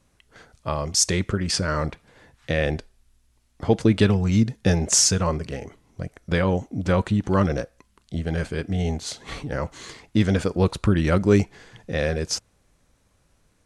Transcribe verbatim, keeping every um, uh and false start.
um, stay pretty sound, and hopefully get a lead and sit on the game. Like they'll, they'll keep running it, even if it means, you know, even if it looks pretty ugly and it's